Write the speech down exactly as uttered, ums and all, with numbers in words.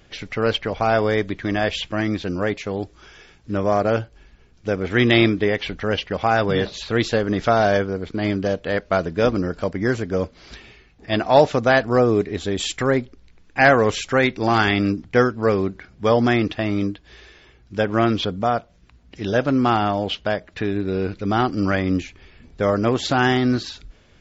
extraterrestrial highway between Ash Springs and Rachel, Nevada, that was renamed the extraterrestrial highway. Yes. It's three seventy-five. That was named that by the governor a couple of years ago. And off of that road is a straight arrow, straight line, dirt road, well maintained, that runs about eleven miles back to the, the mountain range. There are no signs